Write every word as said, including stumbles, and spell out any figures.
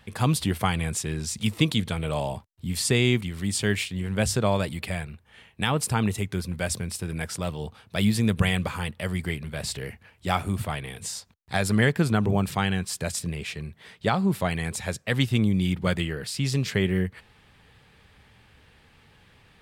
it comes to your finances, you think you've done it all. You've saved, you've researched, and you've invested all that you can. Now it's time to take those investments to the next level by using the brand behind every great investor, Yahoo Finance. As America's number one finance destination, Yahoo Finance has everything you need, whether you're a seasoned trader,